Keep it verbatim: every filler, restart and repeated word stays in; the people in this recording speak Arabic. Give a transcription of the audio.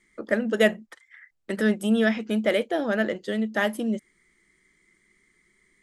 بتكلم بجد. انت مديني واحد اتنين تلاتة وانا الانترن بتاعتي من